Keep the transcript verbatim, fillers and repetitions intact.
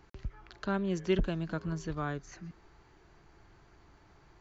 камни с дырками как называется